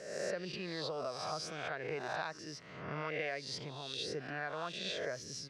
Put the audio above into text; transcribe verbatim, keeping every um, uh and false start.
seventeen years old, I was hustling, trying to pay the taxes, and one day I just came home and she said, "Man, I don't want you to stress. This is